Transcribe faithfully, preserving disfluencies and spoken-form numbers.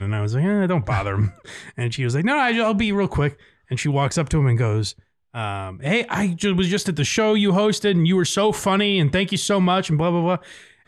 And I was like, eh, don't bother him. And she was like, no, I'll be real quick. And she walks up to him and goes, um, hey, I was just at the show you hosted and you were so funny and thank you so much and blah, blah, blah.